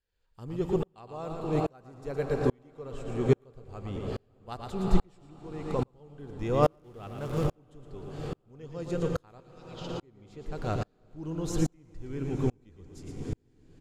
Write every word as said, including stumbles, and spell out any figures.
আমি যখন আবার করে কাজের জায়গাটা তৈরি করার সুযোগের কথা ভাবি, বাথরুম থেকে শুরু করে কম্পাউন্ডের দেওয়াল ও রান্নাঘর পর্যন্ত মনে হয় যেন খারাপ লাগার সঙ্গে মিশে থাকা পুরনো স্মৃতির ঢেউয়ের মুখোমুখি হচ্ছি।